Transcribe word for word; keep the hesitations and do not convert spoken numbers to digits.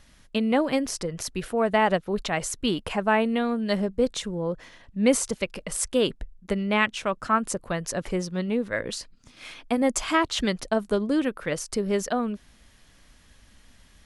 In no instance before that of which I speak have I known the habitual mystific escape the natural consequence of his manoeuvres, an attachment of the ludicrous to his own